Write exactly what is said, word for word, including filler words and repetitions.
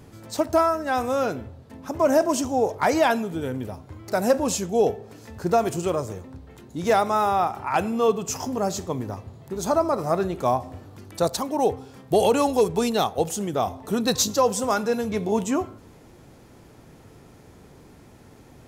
설탕량은 한번 해보시고 아예 안 넣어도 됩니다. 일단 해보시고 그 다음에 조절하세요. 이게 아마 안 넣어도 충분하실 겁니다. 근데 사람마다 다르니까. 자, 참고로 뭐 어려운 거 뭐 있냐? 없습니다. 그런데 진짜 없으면 안 되는 게 뭐죠?